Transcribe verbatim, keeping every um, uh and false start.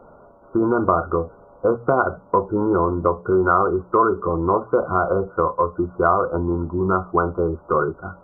Sin embargo, esta opinión doctrinal histórica no se ha hecho oficial en ninguna fuente histórica.